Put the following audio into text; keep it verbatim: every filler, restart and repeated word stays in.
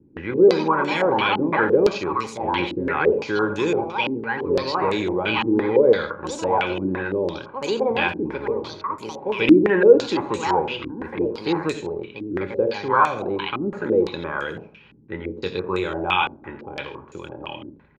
You really want to marry my daughter, don't you? And he said, I sure do. The next day you run to a lawyer and say I want an annulment. But even in those two situations, if you physically, through sexuality, consummate the marriage, then you typically are not entitled to an annulment.